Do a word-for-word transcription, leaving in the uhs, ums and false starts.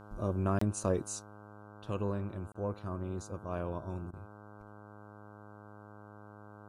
of nine sites, totaling in four counties of Iowa only.